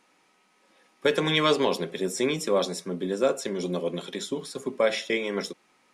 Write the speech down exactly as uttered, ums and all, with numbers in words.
Поэтому невозможно переоценить важность мобилизации международных ресурсов и поощрения международного сотрудничества.